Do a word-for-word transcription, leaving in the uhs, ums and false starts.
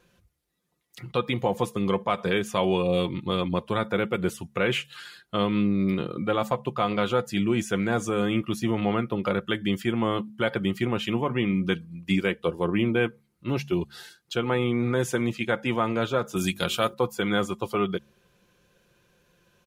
tot timpul au fost îngropate sau uh, măturate repede sub preș, um, de la faptul că angajații lui semnează inclusiv în momentul în care plec din firmă, pleacă din firmă și nu vorbim de director, vorbim de, nu știu, cel mai nesemnificativ angajat, să zic așa, tot semnează tot felul de